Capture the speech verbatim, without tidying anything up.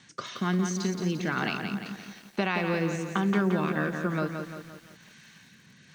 constantly drowning, that I was underwater for most